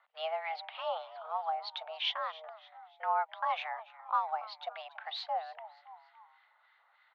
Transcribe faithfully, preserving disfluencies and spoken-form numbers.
Neither is pain always to be shunned, nor pleasure always to be pursued.